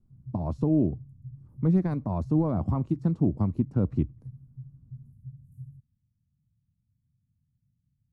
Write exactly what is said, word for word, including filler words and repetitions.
ต่อสู้ไม่ใช่การต่อสู้ว่าแบบความคิดฉันถูกความคิดเธอผิด